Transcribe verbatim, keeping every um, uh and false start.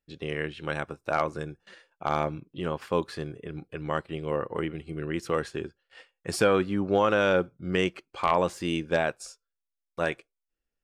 engineers. You might have a thousand, um, you know, folks in, in, in marketing or, or even human resources. And so you want to make policy that's like